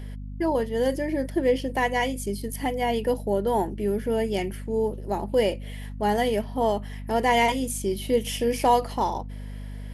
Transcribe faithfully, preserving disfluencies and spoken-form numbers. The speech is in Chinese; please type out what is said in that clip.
就我觉得，就是特别是大家一起去参加一个活动，比如说演出、晚会，完了以后，然后大家一起去吃烧烤，